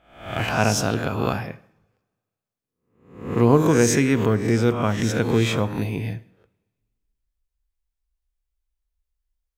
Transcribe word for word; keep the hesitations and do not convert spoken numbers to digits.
अठारह साल का हुआ है। रोहन को वैसे ये बर्थडेज और पार्टीज का कोई शौक नहीं है।